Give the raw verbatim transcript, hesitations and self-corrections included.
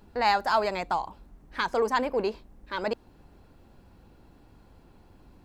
แล้วจะเอายังไงต่อหาโซลูชันให้กูดิหามาดิ